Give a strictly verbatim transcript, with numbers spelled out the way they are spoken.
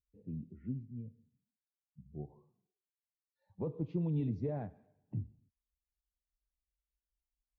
этой жизни Бог. Вот почему нельзя